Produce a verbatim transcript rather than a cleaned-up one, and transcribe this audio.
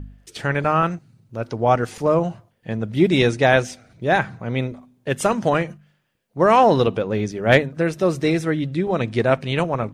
Turn it on, let the water flow. And the beauty is, guys, yeah, I mean, at some point, we're all a little bit lazy, right? There's those days where you do want to get up and you don't want to